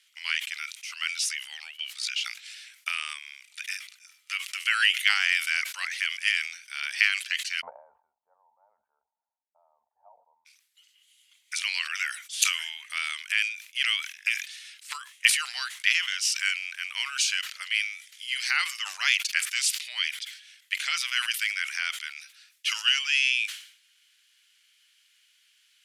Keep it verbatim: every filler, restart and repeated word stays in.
Mike in a tremendously vulnerable position. Um, the, the the very guy that brought him in uh, handpicked him as general manager, um, is no longer there. So um, and you know, it, for if you're Mark Davis and, and ownership, I mean, you have the right at this point, because of everything that happened, to really